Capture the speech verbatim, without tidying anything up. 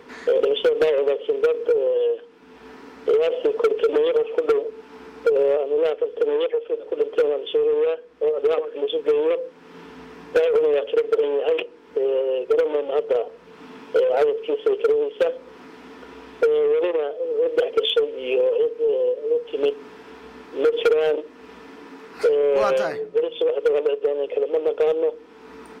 dhimashada wadaagsanad qiyaastii kontoneeyo qof ku dhow ama afartaneeyo qof ku dhintay waa la sheegayaa oo adwaabka la isu geeyo daawada waa tiro badan yahay garanayna hadda cadadkiisa tiradiisa welina saddex gashay iyo cid u timid ma jiraan waa tahay beri subaxda la daaneyn kala ma naqaano